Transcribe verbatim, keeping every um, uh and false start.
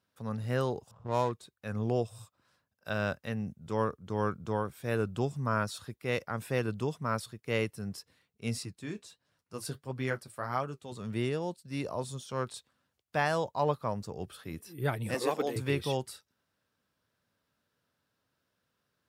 van een heel groot en log uh, en door, door, door vele dogma's geke- aan vele dogma's geketend instituut, dat zich probeert te verhouden tot een wereld die als een soort pijl alle kanten opschiet. Ja, en zich ontwikkelt.